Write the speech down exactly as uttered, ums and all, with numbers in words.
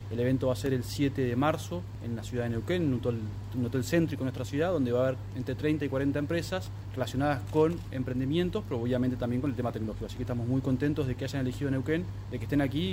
El evento va a ser el siete de marzo en la ciudad de Neuquén, en un hotel, un hotel céntrico en nuestra ciudad, donde va a haber entre treinta y cuarenta empresas relacionadas con emprendimientos, pero obviamente también con el tema tecnológico. Así que estamos muy contentos de que hayan elegido Neuquén, de que estén aquí